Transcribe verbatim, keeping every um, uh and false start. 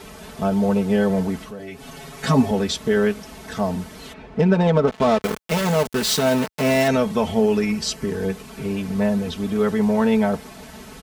on Morning Air when we pray, "Come, Holy Spirit, come." In the name of the Father, and of the Son, and of the Holy Spirit. Amen. As we do every morning, our